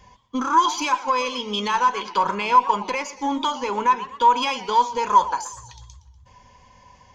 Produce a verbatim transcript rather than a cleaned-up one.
Rusia fue eliminada del torneo con tres puntos de una victoria y dos derrotas.